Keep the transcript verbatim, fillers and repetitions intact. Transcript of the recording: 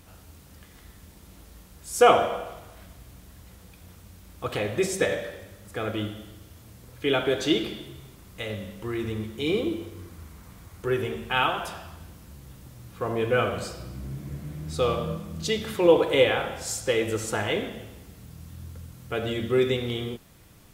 So, okay, this step is gonna be fill up your cheek and breathing in, breathing out from your nose. So cheek full of air stays the same, but you're breathing in